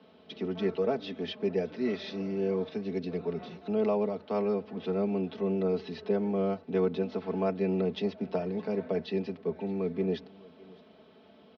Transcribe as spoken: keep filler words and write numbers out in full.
chirurgie toracică și pediatrie și obstetrică ginecologie. Noi la ora actuală funcționăm într-un sistem de urgență format din cinci spitale în care pacienții, după cum bine știți,